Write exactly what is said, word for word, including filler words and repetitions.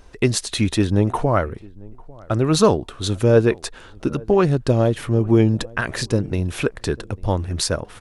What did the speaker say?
instituted an inquiry, and the result was a verdict that the boy had died from a wound accidentally inflicted upon himself.